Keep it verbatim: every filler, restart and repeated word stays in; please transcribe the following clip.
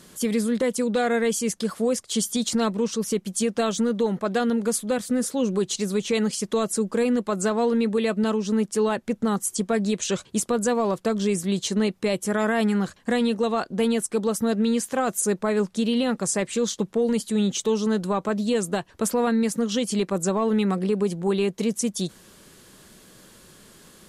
В результате удара российских войск частично обрушился пятиэтажный дом. По данным Государственной службы чрезвычайных ситуаций Украины, под завалами были обнаружены тела пятнадцати погибших. Из-под завалов также извлечены пятеро раненых. Ранее глава Донецкой областной администрации Павел Кириленко сообщил, что полностью уничтожены два подъезда. По словам местных жителей, под завалами могли быть более тридцати.